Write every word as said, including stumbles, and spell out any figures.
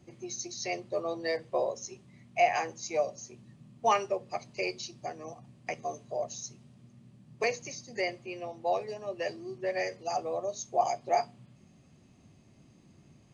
che si sentono nervosi e ansiosi quando partecipano ai concorsi. Questi studenti non vogliono deludere la loro squadra